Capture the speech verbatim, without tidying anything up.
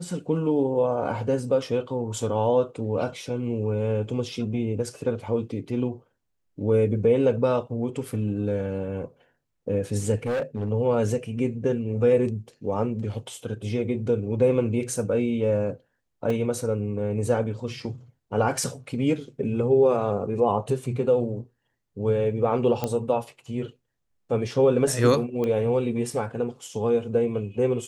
المسلسل كله أحداث بقى شيقة وصراعات وأكشن، وتوماس شيلبي ناس كتيرة بتحاول تقتله، وبيبين لك بقى قوته في ال- في الذكاء، لأن هو ذكي جدا وبارد وعنده بيحط استراتيجية جدا، ودايما بيكسب أي أي مثلا نزاع بيخشه، على عكس أخوه الكبير اللي هو بيبقى عاطفي كده و... وبيبقى عنده لحظات ضعف كتير. فمش هو اللي ماسك ايوه. الأمور، يعني هو اللي بيسمع كلام أخوه الصغير دايما دايما.